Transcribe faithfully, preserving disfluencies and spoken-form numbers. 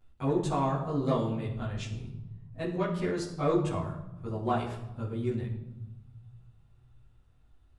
Otar alone may punish me, and what cares Otar for the life of a eunuch?